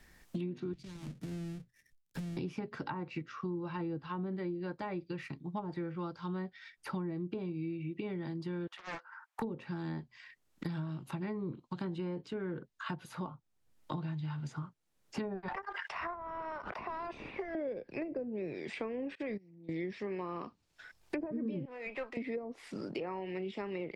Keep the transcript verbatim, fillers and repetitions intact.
女主角的嗯一些可爱之处，还有他们的一个带一个神话，就是说他们从人变鱼，鱼变人，就是这个过程。嗯、呃，反正我感觉就是还不错，我感觉还不错。就是她她是那个女生是鱼是吗？就她是变成鱼就必须要死掉吗？就像美